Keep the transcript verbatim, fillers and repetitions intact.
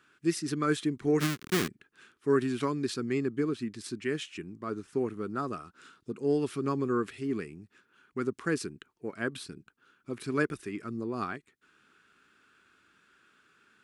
This is a most important point, for it is on this amenability to suggestion by the thought of another that all the phenomena of healing, whether present or absent, of telepathy and the like,